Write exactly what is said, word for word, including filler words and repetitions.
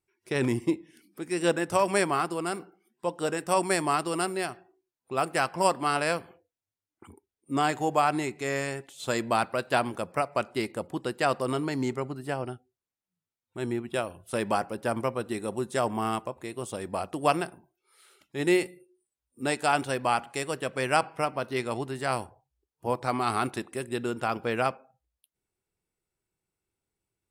แค่นี้ไปเกิดในท้องแม่หมาตัวนั้นพอเกิดในท้องแม่หมาตัวนั้นเนี่ยหลังจากคลอดมาแล้วนายโคบาลนี่แกใส่บาตรประจำกับพระปัจเจกกับพุทธเจ้าตอนนั้นไม่มีพระพุทธเจ้านะไม่มีพระเจ้าใส่บาตรประจำพระปัจเจกกับพุทธเจ้ามาปั๊บแกก็ใส่บาตรทุกวันนะทีนี้ในการใส่บาตรแกก็จะไปรับพระปัจเจกกับพุทธเจ้าพอทำอาหารเสร็จแกจะเดินทางไปรับ